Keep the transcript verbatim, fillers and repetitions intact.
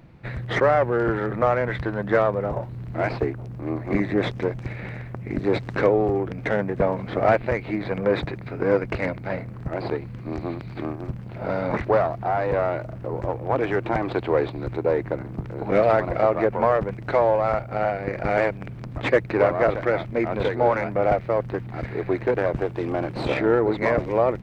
Shriver is not interested in the job at all. I see. Mm-hmm. He's just uh, he's just cold and turned it on. So I think he's enlisted for the other campaign. I see. Mm-hmm. Mm-hmm. Uh, well, I. Uh, what is your time situation today? Well, I, I'll get Marvin to call. I I, I haven't checked it. Well, I've got I'll a press check, meeting I'll this morning, but I felt that if we could have fifteen minutes. Uh, sure, we can have a lot of